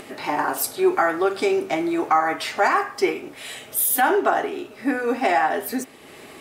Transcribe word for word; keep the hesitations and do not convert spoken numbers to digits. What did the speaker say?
the past, you are looking and you are attracting somebody who has, who's